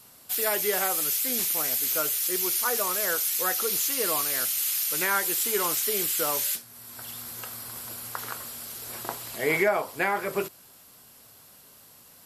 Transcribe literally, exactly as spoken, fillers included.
The idea of having a steam plant because it was tight on air or I couldn't see it on air. But now I can see it on steam, so there you go. Now I can put